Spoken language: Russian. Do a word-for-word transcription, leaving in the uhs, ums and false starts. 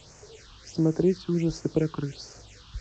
смотреть ужасы про крыс